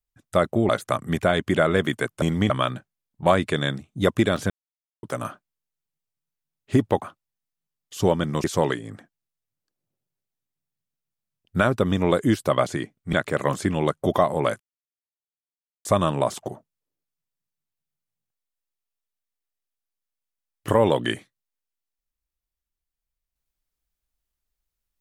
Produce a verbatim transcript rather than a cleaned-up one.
tai kuulaista, mitä ei pidä levitettä, niin minä vaikenen ja pidän sen uutena. Hippoka. Suomennus Soliin. Näytä minulle ystäväsi, minä kerron sinulle kuka olet. Sananlasku. Prologi.